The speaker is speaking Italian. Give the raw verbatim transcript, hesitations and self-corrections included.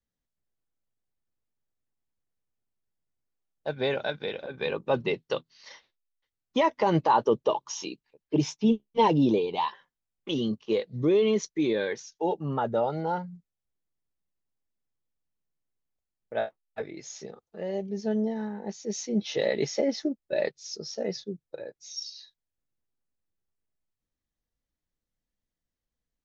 È vero, è vero, è vero, va detto. Chi ha cantato Toxic? Cristina Aguilera, Pink, Britney Spears o Madonna? Bravissimo. Eh, bisogna essere sinceri, sei sul pezzo, sei sul pezzo.